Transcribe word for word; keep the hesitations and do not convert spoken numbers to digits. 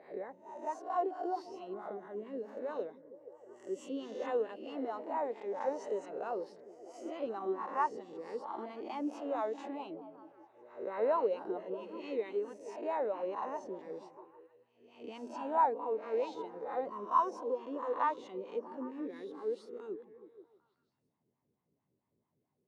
The C E O of female character hostess a roast, sitting on the passengers on an M T R train. The railway company figured it would scare away passengers. The M T R Corporation threatened possible legal action if commuters were smoked.